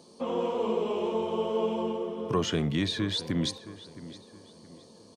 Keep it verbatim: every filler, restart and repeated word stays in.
Προσεγγίσεις στη μυστική.